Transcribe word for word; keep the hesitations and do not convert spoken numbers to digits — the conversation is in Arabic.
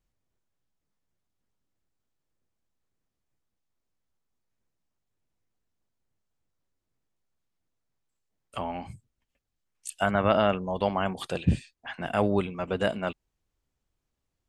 اه، انا بقى الموضوع معايا مختلف. احنا اول ما بدأنا